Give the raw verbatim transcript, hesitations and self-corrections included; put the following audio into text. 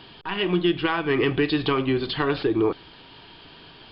I hate when you're driving and bitches don't use a turn signal.